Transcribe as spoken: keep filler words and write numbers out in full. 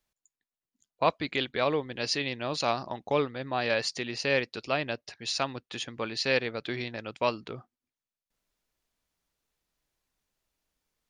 Vapikilbi alumine sinine osa on kolm Emajõe stiliseeritud lainet, mis samuti sümboliseerivad ühinenud valdu.